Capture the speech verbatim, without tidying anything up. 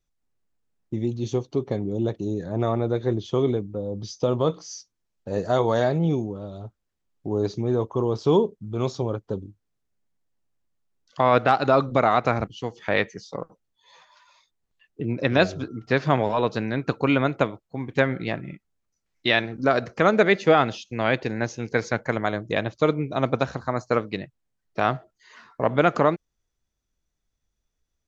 في فيديو شفته كان بيقول لك ايه، انا وانا داخل الشغل ب- بستاربكس، آه، قهوه يعني و... واسمه ايه ده وكرواسو بنص مرتبي. اه، ده ده اكبر عته انا بشوفه في حياتي الصراحه. ال- الناس ف- بتفهم غلط ان انت كل ما انت بتكون بتعمل يعني يعني لا، الكلام ده بعيد شويه عن الش- نوعيه الناس اللي انت لسه بتتكلم عليهم دي. يعني افترض ان انا بدخل خمسة آلاف جنيه، تمام، ربنا كرمني